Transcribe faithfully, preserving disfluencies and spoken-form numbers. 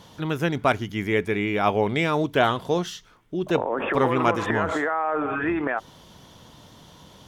Δεν υπάρχει και ιδιαίτερη αγωνία, ούτε άγχος, ούτε όχι, προβληματισμός. Σιγά σιγά ζει με